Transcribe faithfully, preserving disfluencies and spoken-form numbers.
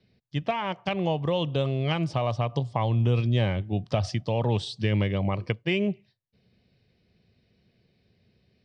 Kita akan ngobrol dengan salah satu foundernya, Gupta Sitorus. Dia yang megang marketing.